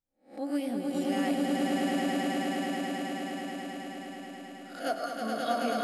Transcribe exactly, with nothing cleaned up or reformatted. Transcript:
不会很依赖。